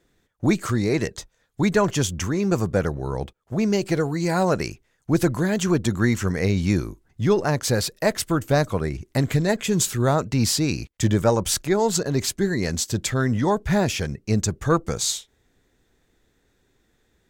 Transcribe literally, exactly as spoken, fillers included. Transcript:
We create it. We don't just dream of a better world, we make it a reality. With a graduate degree from A U, you'll access expert faculty and connections throughout D C to develop skills and experience to turn your passion into purpose.